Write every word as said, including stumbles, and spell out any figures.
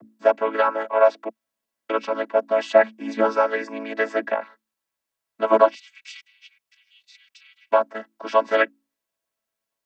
za programy oraz pokroczzonych płatnościach i związanych z nimi ryzykach. Noworoczne kuszące